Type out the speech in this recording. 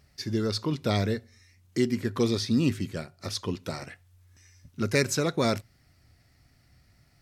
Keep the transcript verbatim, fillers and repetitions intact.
si deve ascoltare e di che cosa significa ascoltare. La terza e la quarta